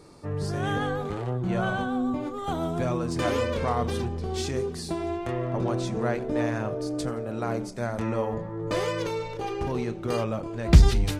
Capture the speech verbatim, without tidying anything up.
I'm saying, yo, fellas having problems with the chicks, I want you right now to turn the lights down low, pull your girl up next to you,